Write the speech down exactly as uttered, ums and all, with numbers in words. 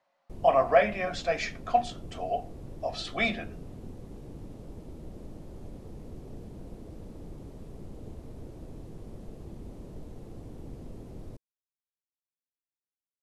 on a radio station concert tour of Sweden.